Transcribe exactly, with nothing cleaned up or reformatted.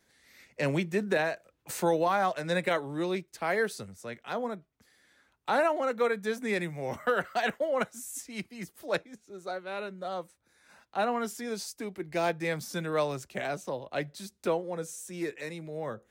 And we did that for a while, and then it got really tiresome. It's like, I want to, I don't want to go to Disney anymore. I don't want to see these places. I've had enough. I don't want to see the stupid goddamn Cinderella's castle. I just don't want to see it anymore.